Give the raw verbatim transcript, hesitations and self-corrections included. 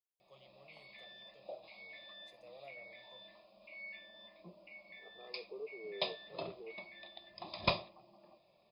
con limón y cañito para que se te haga la garganta. Ajá, me acuerdo que...